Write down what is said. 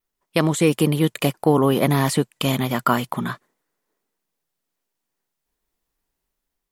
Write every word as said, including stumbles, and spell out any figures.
ja musiikin jytke kuului enää sykkeenä ja kaikuna.